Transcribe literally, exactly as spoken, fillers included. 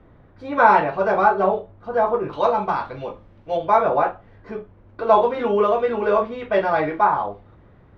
ที่มาเนี่ยเข้าใจว่าแล้วเข้าใจว่าคนอื่นเขาก็ลำบากกันหมดงงป่ะแบบว่าคือเราก็ไม่รู้เราก็ไม่รู้เลยว่าพี่เป็นอะไรหรือเปล่า